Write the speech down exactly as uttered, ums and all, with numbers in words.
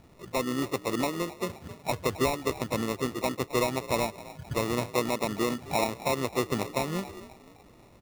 dall'inizio permanente hasta el plan de contaminación que tanto esperamos para de alguna forma también avanzar en los próximos años.